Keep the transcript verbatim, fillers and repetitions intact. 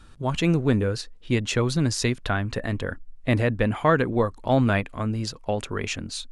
Watching the windows, he had chosen a safe time to enter, and had been hard at work all night on these alterations.